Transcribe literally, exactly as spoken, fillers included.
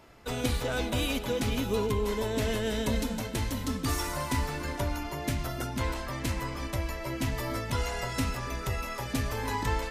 Mi sentito divone.